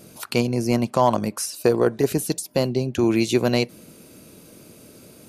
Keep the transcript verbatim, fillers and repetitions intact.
Keynesian economics favored deficit spending to rejuvenate